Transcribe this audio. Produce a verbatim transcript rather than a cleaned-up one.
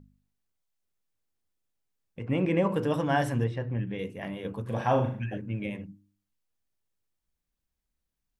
اتنين جنيه، وكنت باخد معايا سندوتشات من البيت، يعني كنت بحاول ال اتنين جنيه.